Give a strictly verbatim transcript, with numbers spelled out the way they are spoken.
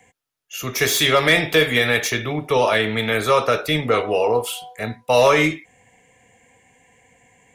Successivamente viene ceduto ai Minnesota Timberwolves e poi